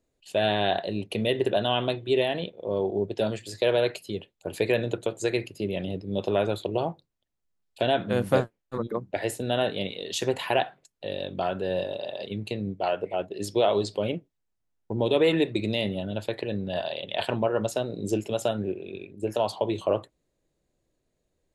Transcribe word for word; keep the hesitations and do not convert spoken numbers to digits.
فالكميات بتبقى نوعا ما كبيره يعني، وبتبقى مش بتذاكرها بقالك كتير، فالفكره ان انت بتقعد تذاكر كتير يعني، هي دي النقطه اللي عايز اوصل لها. فانا آه، ب... فاهمك اه. بحس ان انا يعني شبه اتحرقت آه، بعد آه، يمكن بعد بعد اسبوع او اسبوعين، والموضوع بيقلب بجنان يعني. انا فاكر ان آه، يعني اخر مره مثلا نزلت مثلا نزلت مع اصحابي، خرجت